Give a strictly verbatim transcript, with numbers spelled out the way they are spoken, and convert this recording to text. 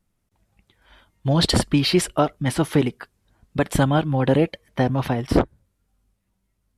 Most species are mesophilic, but some are moderate thermophiles.